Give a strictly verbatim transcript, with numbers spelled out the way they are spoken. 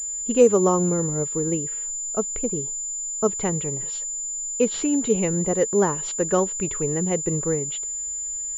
He gave a long murmur of relief, of pity, of tenderness. It seemed to him that at last the gulf between them had been bridged.